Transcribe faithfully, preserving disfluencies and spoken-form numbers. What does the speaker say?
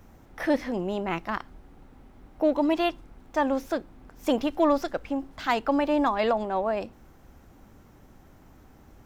คือถึงมีแม็กอะกูก็ไม่ได้จะรู้สึกสิ่งที่กูรู้สึกกับพี่ไทยก็ไม่ได้น้อยลงนะเว้ย